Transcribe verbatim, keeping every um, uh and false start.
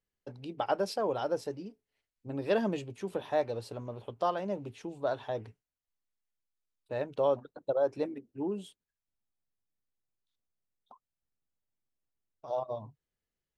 هتجيب عدسة، والعدسة دي من غيرها مش بتشوف الحاجة، بس لما بتحطها على عينك بتشوف بقى الحاجة. فاهم؟ تقعد بقى انت بقى تلم الكلوز. اه